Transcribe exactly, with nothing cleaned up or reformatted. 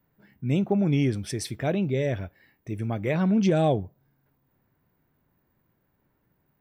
nem comunismo. Vocês ficaram em guerra. Teve uma guerra mundial.